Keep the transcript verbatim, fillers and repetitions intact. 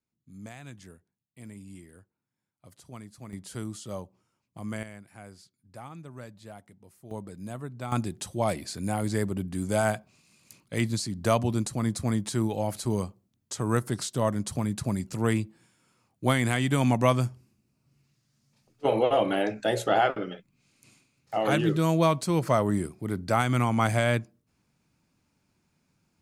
manager in a year of twenty twenty-two. So my man has donned the red jacket before, but never donned it twice. And now he's able to do that. Agency doubled in twenty twenty-two, off to a terrific start in twenty twenty-three. Wayne, how you doing, my brother? Doing well, man. Thanks for having me. How are I'd you? be doing well, too, if I were you. With a diamond on my head.